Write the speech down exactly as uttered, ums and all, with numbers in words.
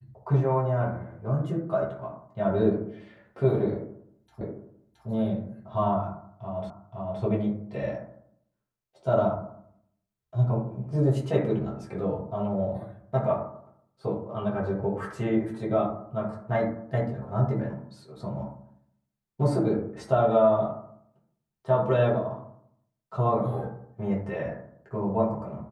屋上にあるよんじゅっかいとかにあるプールに、はい、あ遊びに行って、そしたら、なんか全然ちっちゃいプールなんですけど、あの、なんか、そう、あんな感じで、こう、縁、縁がなく、ない、ないっていうのかな、なんて言えばいいの、その、もうすぐ下が、チャオプラヤ川、川がこう見えて、こう、バンコクの